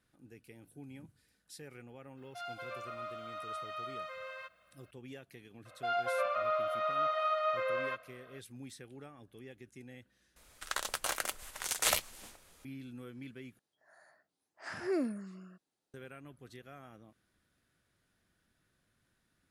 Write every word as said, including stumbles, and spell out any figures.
de que en junio se renovaron los contratos de mantenimiento de esta autovía. Autovía que, como he dicho, es la principal, autovía que es muy segura, autovía que tiene nueve mil vehículos. De verano pues llega a